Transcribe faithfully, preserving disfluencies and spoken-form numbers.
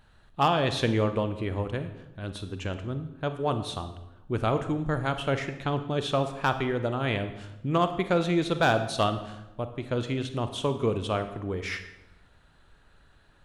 I, Señor Don Quixote, answered the gentleman, have one son, without whom perhaps I should count myself happier than I am, not because he is a bad son, but because he is not so good as I could wish.